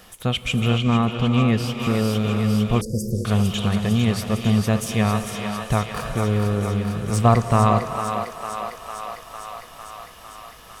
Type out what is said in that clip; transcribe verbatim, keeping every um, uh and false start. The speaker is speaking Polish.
Straż Przybrzeżna to nie jest e, Polska Straż Graniczna i to nie jest organizacja tak e, zwarta